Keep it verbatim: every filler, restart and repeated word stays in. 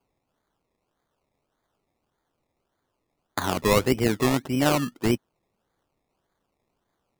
हाँ तो ऐसे खेलते हैं तीन हम एक